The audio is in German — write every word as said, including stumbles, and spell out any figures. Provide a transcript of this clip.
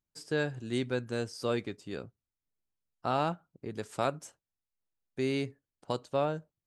größte lebende Säugetier? A. Elefant. B. Pottwal.